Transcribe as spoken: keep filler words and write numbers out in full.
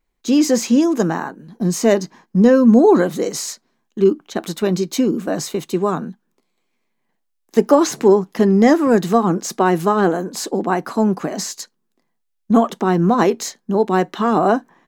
Jesus healed the man and said, "No more of this," Luke chapter twenty-two, verse fifty-one. The gospel can never advance by violence or by conquest, not by might nor by power,